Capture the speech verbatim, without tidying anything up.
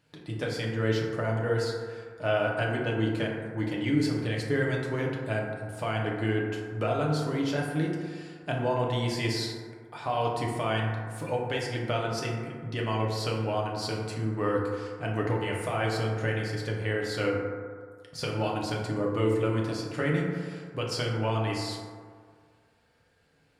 detail sim duration parameters uh, and that we can we can use and we can experiment with and, and find a good balance for each athlete. And one of these is how to find, for basically balancing the amount of zone one and zone two work, and we're talking a five zone training system here. So zone one and zone two are both low intensity training, but zone one is